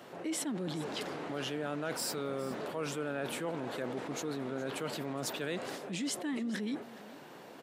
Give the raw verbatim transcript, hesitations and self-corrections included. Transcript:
et symbolique. Moi j'ai un axe euh, proche de la nature, donc il y a beaucoup de choses au niveau de la nature qui vont m'inspirer. Justin Emery,